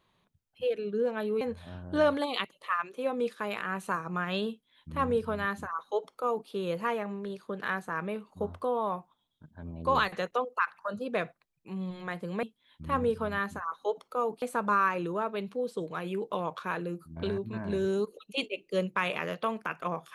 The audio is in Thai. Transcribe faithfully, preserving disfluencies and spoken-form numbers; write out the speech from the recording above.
เพศ เรื่องอายุ เช่น อเริ่มา แรกอาจจะถามที่ว่ามีใครอาสาไหม อืถ้ามีคนอาสม าครบก็โอเค ถ้ายังมีคนอาสาไม่ครบ ก็ ทำไงก็อาจดี? จะต้องตัดคนที่แบบ อืม หมายถึงไม่ อืถ้ามีคนอาสม าครบก็ไม่สบาย หรือว่าเป็นผู้สูงอายุออกค่ะ หรือ อหรือ หรือ า คนที่เด็กเกินไปอาจจะต้องตัดออกค่ะ